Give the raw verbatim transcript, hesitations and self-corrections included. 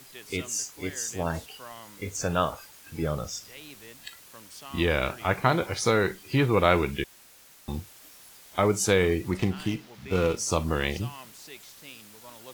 it's it's like it's enough, to be honest. Yeah, I kind of so here's what I would do. I would say we can keep the submarine